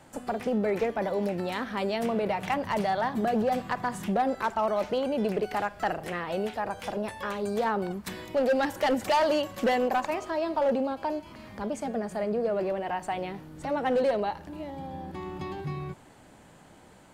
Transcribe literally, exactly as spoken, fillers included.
Seperti burger pada umumnya, hanya yang membedakan adalah bagian atas ban atau roti ini diberi karakter. Nah, ini karakternya ayam, menggemaskan sekali dan rasanya sayang kalau dimakan. Tapi saya penasaran juga bagaimana rasanya. Saya makan dulu ya, Mbak. Ya.